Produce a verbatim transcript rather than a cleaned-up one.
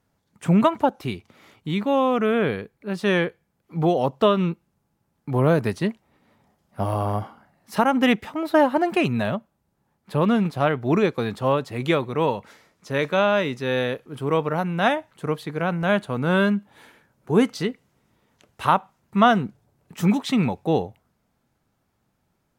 종강 파티 이거를 사실 뭐 어떤 뭐라 해야 되지? 어, 사람들이 평소에 하는 게 있나요? 저는 잘 모르겠거든요. 저 제 기억으로 제가 이제 졸업을 한 날, 졸업식을 한 날 저는 뭐 했지? 밥만 중국식 먹고